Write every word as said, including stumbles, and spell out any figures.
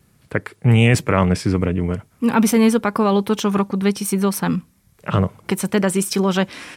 tak nie je správne si zobrať úver. No, aby sa nezopakovalo to, čo v roku dvetisícosem. Áno. Keď sa teda zistilo, že